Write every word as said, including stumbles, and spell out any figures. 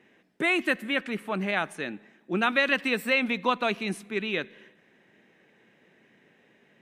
Betet wirklich von Herzen und dann werdet ihr sehen, wie Gott euch inspiriert.